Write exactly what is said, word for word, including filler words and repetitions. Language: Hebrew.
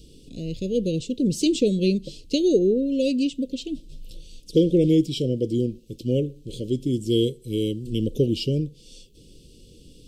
החבר'ה ברשות המיסים שאומרים, תראו, הוא לא הגיש בקשה. אז קודם כל אני הייתי שם בדיון אתמול, וחוויתי את זה אה, ממקור ראשון.